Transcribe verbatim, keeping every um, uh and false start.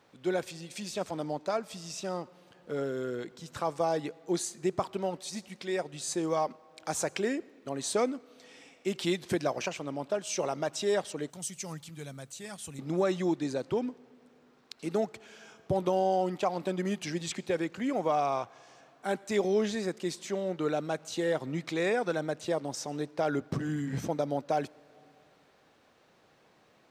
de la physique, physicien fondamental, physicien euh, qui travaille au département de physique nucléaire du C E A à Saclay, dans l'Essonne, et qui fait de la recherche fondamentale sur la matière, sur les constituants ultimes de la matière, sur les noyaux des atomes. Et donc, pendant une quarantaine de minutes, je vais discuter avec lui. On va interroger cette question de la matière nucléaire, de la matière dans son état le plus fondamental.